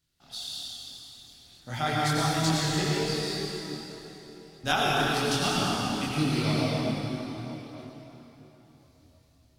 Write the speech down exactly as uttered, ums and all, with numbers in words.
Or how you respond to your kids. That will give us a ton in who we are.